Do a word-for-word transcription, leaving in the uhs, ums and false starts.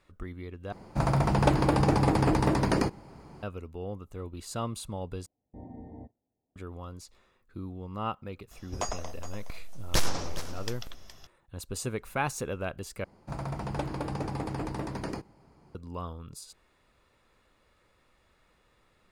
abbreviated that. Inevitable that there will be some small business, larger ones, who will not make it through the pandemic, uh, one way or another. And a specific facet of that discussion, loans.